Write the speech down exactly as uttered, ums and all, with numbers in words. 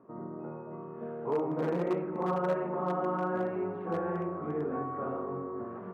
Oh, make my mind tranquil and calm.